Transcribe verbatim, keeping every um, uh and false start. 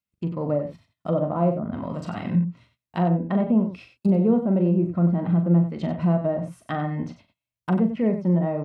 people with a lot of eyes on them all the time. Um, and I think, you know, you're somebody whose content has a message and a purpose, and I'm just curious to know